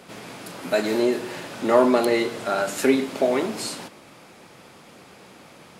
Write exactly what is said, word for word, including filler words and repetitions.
but you need normally uh, three points